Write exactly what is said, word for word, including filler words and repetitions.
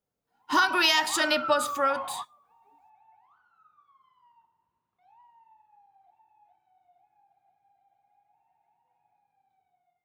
Hungry action equals fruit.